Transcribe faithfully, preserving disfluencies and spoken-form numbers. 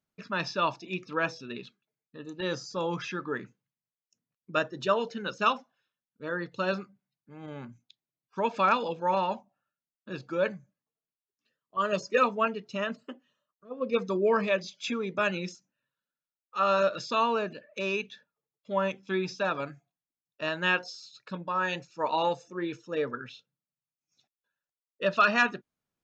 myself to eat the rest of these. It is so sugary. But the gelatin itself, very pleasant. Mm. Profile overall is good. On a scale of one to ten, I will give the Warheads Chewy Bunnies uh, a solid eight point three seven. And that's combined for all three flavors. If I had to